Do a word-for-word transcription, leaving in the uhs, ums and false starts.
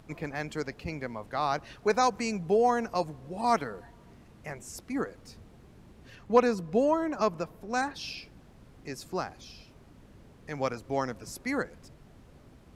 can enter the kingdom of God without being born of water and spirit. What is born of the flesh is flesh, and what is born of the Spirit